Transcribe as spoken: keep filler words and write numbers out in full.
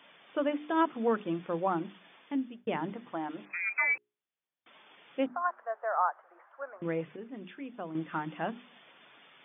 So they stopped working for once and began to plan the story. They thought that there ought to be swimming races and tree-felling contests,